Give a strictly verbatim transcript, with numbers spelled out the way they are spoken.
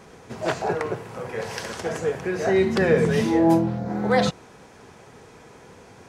Okay. Good to see you too. See you.